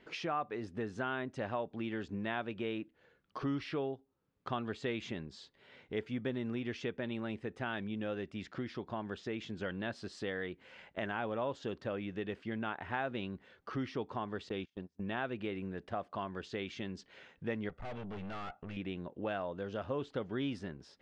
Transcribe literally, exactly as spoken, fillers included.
Workshop is designed to help leaders navigate crucial conversations. If you've been in leadership any length of time, you know that these crucial conversations are necessary. And I would also tell you that if you're not having crucial conversations, navigating the tough conversations, then you're probably not leading well. There's a host of reasons